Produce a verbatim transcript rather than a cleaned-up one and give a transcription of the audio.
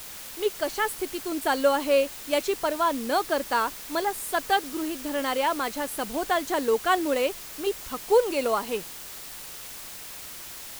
मी कशा स्थितीतून चाललो आहे याची पर्वा न करता मला सतत गृहीत धरणाऱ्या माझ्या सभोवतालच्या लोकांमुळे मी थकून गेलो आहे.